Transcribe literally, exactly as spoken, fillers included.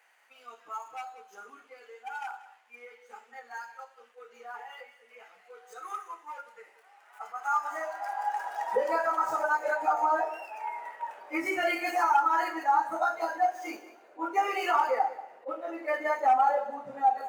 और पापा को जरूर कह देना कि एक हमने लैपटॉप तुमको दिया है, इसलिए हमको जरूर तुम वोट दे। अब बताओ मुझे, देखिए तमाशा बना के रखा हुआ है। इसी तरीके से हमारे विधानसभा के अध्यक्ष जी, उनके भी नहीं रहा गया, उन्होंने भी कह दिया कि हमारे बूथ में अगर